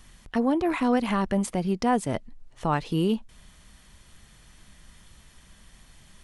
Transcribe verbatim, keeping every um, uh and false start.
"I wonder how it happens that he does it," thought he.